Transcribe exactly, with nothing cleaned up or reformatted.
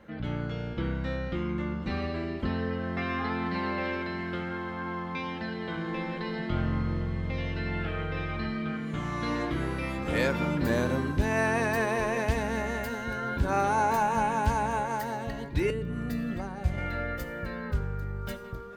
Ever met a man I didn't like?